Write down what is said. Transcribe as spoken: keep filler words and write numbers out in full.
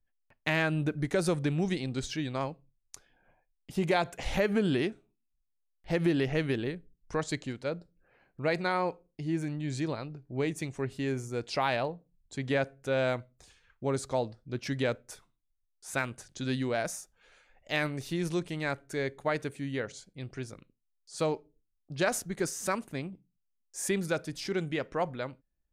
And because of the movie industry, you know, he got heavily, heavily, heavily prosecuted. Right now, he's in New Zealand waiting for his uh, trial to get uh, what is called that you get sent to the U S. And he's looking at uh, quite a few years in prison. So just because something seems that it shouldn't be a problem,